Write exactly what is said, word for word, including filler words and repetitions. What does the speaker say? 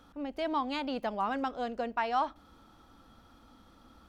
ทำไมเจ๊มองแง่ดีจังวะมันบังเอิญเกินไปอ๋อ